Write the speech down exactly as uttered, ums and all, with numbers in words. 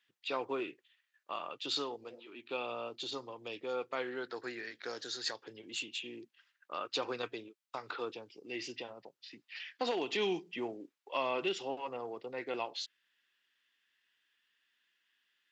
教会，呃，就是我们有一个，就是我们每个拜日都会有一个，就是小朋友一起去呃教会那边有上课这样子，类似这样的东西。那时候我就有呃那时候呢，我的那个老师。